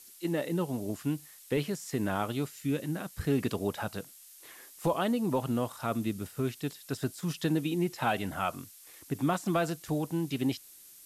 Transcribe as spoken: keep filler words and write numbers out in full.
in Erinnerung rufen, welches Szenario für Ende April gedroht hatte. Vor einigen Wochen noch haben wir befürchtet, dass wir Zustände wie in Italien haben, mit massenweise Toten, die wir nicht